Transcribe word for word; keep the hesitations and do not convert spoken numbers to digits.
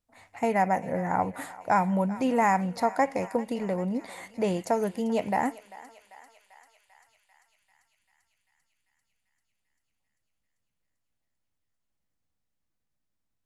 hay là bạn là à, muốn đi làm cho các cái công ty lớn để trau dồi kinh nghiệm đã?